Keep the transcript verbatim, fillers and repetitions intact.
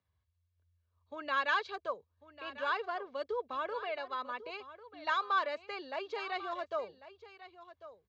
હું નારાજ હતો કે ડ્રાઈવર વધુ ભાડું મેળવવા માટે લાંબા રસ્તે લઈ જઈ રહ્યો હતો.